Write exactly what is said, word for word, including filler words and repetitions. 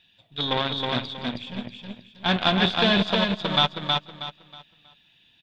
the Lorentz transformation and understand some of the mathematical